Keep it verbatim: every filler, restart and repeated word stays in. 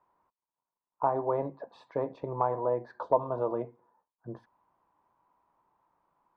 I went stretching my legs clumsily and